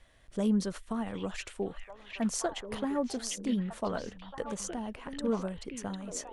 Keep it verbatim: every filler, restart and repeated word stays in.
Flames of fire rushed forth, and such clouds of steam followed that the stag had to avert its eyes.